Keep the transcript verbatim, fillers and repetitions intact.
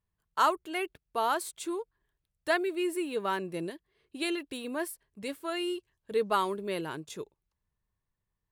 Out late پاس چھُ تَمہِ وِزِ یِوان دِنہٕ ییٚلہِ ٹیمس دفٲعی رِباونٛڈ میلان چھُ۔